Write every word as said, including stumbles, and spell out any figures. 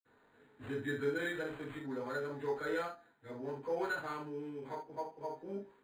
zedde denari dan tibula wala ngam jokaya ngam won ko wona hamu hakku hakku hakku